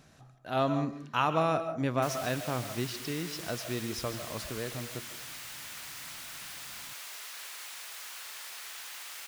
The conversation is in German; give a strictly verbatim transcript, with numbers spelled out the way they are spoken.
Ähm, aber mir war es einfach wichtig, als wir die Songs ausgewählt haben,